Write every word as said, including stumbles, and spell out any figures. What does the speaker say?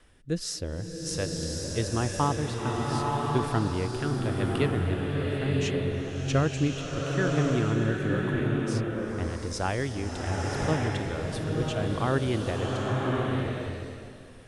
This, sir, said, is my father's house, who from the account I have given him of your friendship, charged me to procure him the honor of your acquaintance, and I desire you to have his pleasure to those for which I am already indebted to him.